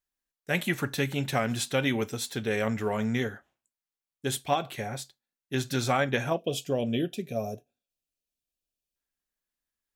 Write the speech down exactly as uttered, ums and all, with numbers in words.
Thank you for taking time to study with us today on Drawing Near. This podcast is designed to help us draw near to God